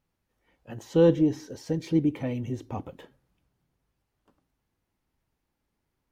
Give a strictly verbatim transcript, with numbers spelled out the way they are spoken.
And Sergius essentially became his puppet.